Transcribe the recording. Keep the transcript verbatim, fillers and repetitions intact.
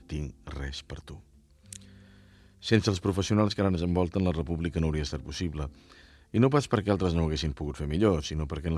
tinc res per tu. Sense els professionals que ara ens envolten, la república no hauria estat possible. I no pas perquè altres no ho haguessin pogut fer millor, sinó perquè en